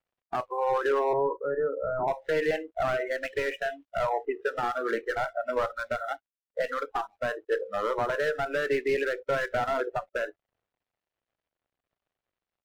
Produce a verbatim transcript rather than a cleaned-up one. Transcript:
അപ്പോ ഒരു ഒരു ഓസ്ട്രേലിയൻ എമിഗ്രേഷൻ ഓഫീസിൽ നിന്നാണ് വിളിക്കണം എന്ന് പറഞ്ഞിട്ടാണ് എന്നോട് സംസാരിച്ചിരുന്നത്. വളരെ നല്ല രീതിയിൽ വ്യക്തമായിട്ടാണ് അവർ സംസാരിച്ചത്.